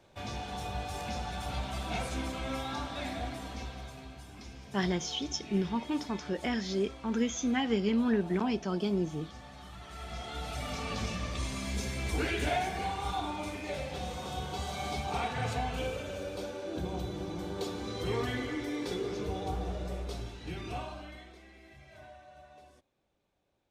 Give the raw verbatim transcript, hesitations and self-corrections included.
Par la suite, une rencontre entre Hergé, André Sinave et Raymond Leblanc est organisée.